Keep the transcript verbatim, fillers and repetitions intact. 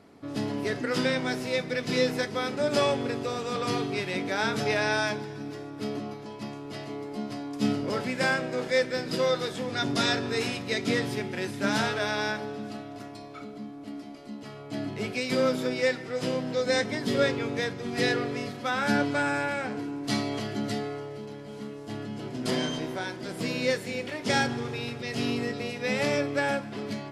Y el problema siempre empieza cuando el hombre todo lo quiere cambiar, olvidando que tan solo es una parte y que aquí él siempre estará, y que yo soy el producto de aquel sueño que tuvieron mis papás. Mi fantasía sin recato ni medida de libertad,